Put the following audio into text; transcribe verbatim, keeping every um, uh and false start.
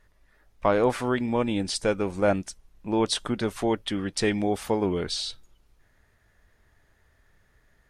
By offering money instead of land, lords could afford to retain more followers.